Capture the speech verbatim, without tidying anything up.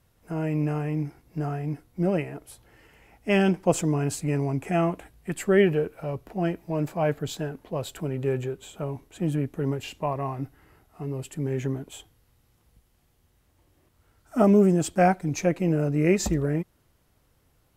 nine nine nine milliamps. And plus or minus, again, one count. It's rated at uh, zero point one five percent plus twenty digits, so seems to be pretty much spot on on those two measurements. Uh, moving this back and checking uh, the A C range.